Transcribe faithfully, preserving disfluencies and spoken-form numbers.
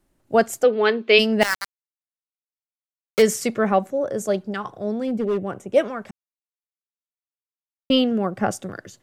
what's the one thing that is super helpful is like, not only do we want to get more customers, more customers,